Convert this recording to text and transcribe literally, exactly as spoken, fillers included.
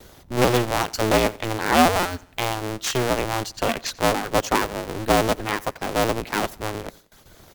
really want to live in Iowa, and she really wants to explore, go travel, go live in Africa, go live in California.